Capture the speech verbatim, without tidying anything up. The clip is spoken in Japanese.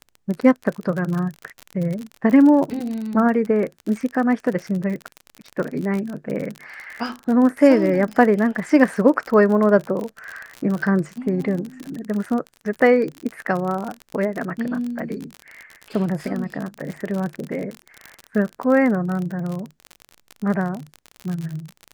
向き合ったことがなくて、誰も周りで身近な人で死んだ人がいないので、そのせいでやっぱりなんか死がすごく遠いものだと今感じているんですよね。でもそ絶対いつかは親が亡くなったり、友達が亡くなったりするわけで、そこへのなんだろう、まだ、なんだろう、